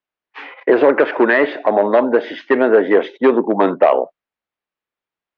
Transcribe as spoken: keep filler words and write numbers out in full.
És el que es coneix amb el nom de sistema de gestió documental.